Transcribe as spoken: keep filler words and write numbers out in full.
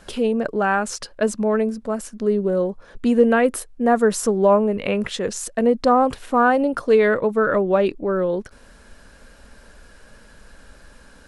came at last, as mornings blessedly will, be the nights never so long and anxious, and it dawned fine and clear over a white world.